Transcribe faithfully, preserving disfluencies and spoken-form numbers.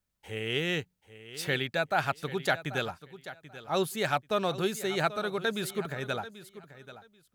ହେ, ଛେଳିଟା ତା' ହାତକୁ ଚାଟିଦେଲା, ଆଉ ସିଏ ହାତ ନ ଧୋଇ ସେଇ ହାତରେ ଗୋଟେ ବିସ୍କୁଟ ଖାଇଦେଲା।